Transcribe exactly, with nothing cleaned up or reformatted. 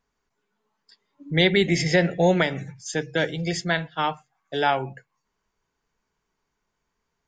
"Maybe this is an omen," said the Englishman half aloud.